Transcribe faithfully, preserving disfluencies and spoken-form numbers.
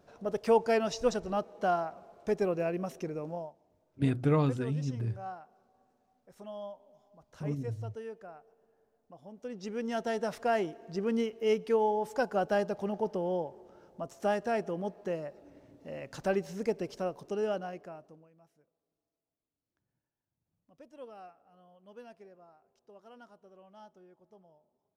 また教会の指導者となったペテロでありますけれども、ペテロ自身がその大切さというか、まあ、本当に自分に与えた深い、自分に影響を深く与えたこのことを、まあ、伝えたいと思って、えー、語り続けてきたことではないかと思います。まあ、ペテロがあの述べなければきっと分からなかっただろうなということも